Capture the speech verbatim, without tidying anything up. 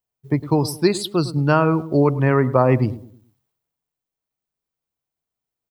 because this was no ordinary baby.